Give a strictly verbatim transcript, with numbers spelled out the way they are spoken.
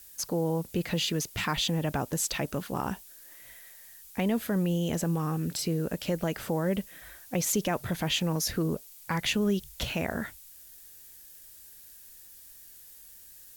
school because she was passionate about this type of law. I know for me as a mom to a kid like Ford, I seek out professionals who actually care.